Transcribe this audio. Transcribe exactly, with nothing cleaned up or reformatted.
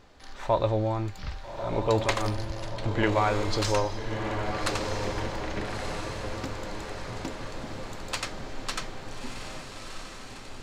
Fought level one. Um, we built on the Blue Islands as well.